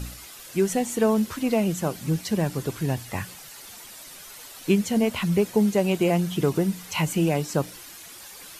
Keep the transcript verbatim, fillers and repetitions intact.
요사스러운 풀이라 해서 요초라고도 불렀다. 인천의 담배공장에 대한 기록은 자세히 알 수 없다.